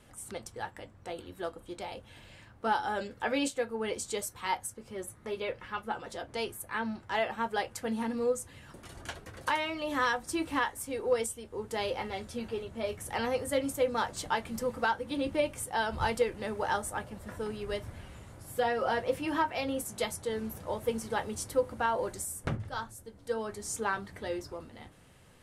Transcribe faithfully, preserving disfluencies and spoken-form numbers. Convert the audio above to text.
It's meant to be like a daily vlog of your day. But um, I really struggle when it's just pets because they don't have that much updates, and I don't have like twenty animals. I only have two cats who always sleep all day and then two guinea pigs, and I think there's only so much I can talk about the guinea pigs. Um, I don't know what else I can fulfill you with. So um, if you have any suggestions or things you'd like me to talk about or discuss, the door just slammed closed one minute.